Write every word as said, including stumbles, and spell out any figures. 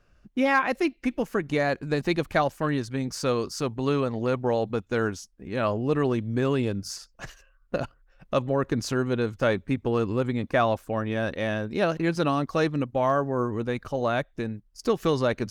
Yeah, I think people forget. They think of California as being so so blue and liberal, but there's, you know, literally millions of more conservative type people living in California. And, you know, here's an enclave in a bar where, where they collect, and still feels like it's